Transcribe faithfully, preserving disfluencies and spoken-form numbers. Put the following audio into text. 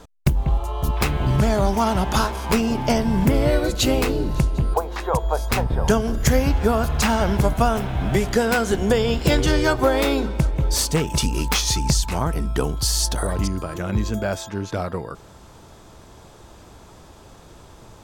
Marijuana, pot, weed, and Mary Jane. Waste your potential. Don't trade your time for fun, because it may injure your brain. Stay T H C smart and don't start. Brought to you by Gun News Ambassadors dot org.